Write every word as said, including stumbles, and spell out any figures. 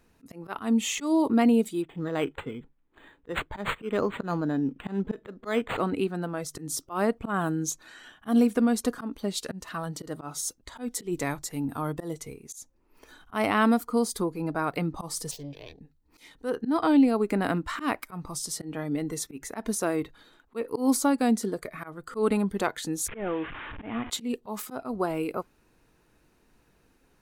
Something that I'm sure many of you can relate to. This pesky little phenomenon can put the brakes on even the most inspired plans and leave the most accomplished and talented of us totally doubting our abilities. I am, of course, talking about imposter syndrome. But not only are we going to unpack imposter syndrome in this week's episode, we're also going to look at how recording and production skills may actually offer a way of